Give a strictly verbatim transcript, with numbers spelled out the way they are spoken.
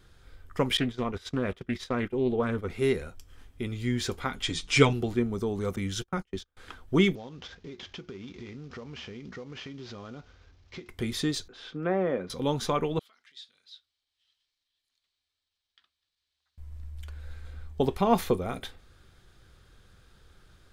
drum machine designer snare to be saved all the way over here in user patches, jumbled in with all the other user patches. We want it to be in drum machine, drum machine designer, kit pieces, snares, alongside all the factory snares. Well, the path for that